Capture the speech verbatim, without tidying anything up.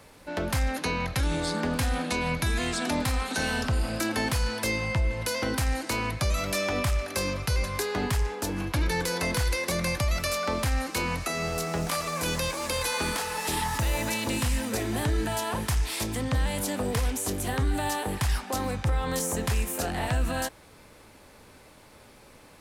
To be forever.